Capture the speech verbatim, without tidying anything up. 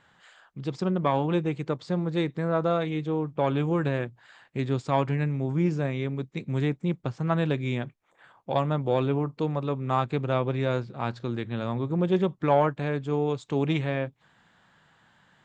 जब से मैंने बाहुबली देखी तब से मुझे इतने ज्यादा ये जो टॉलीवुड है, ये जो साउथ इंडियन मूवीज हैं, ये मुझे मुझे इतनी पसंद आने लगी हैं। और मैं बॉलीवुड तो मतलब ना के बराबर ही आज आजकल देखने लगा हूं, क्योंकि मुझे जो प्लॉट है, जो स्टोरी है।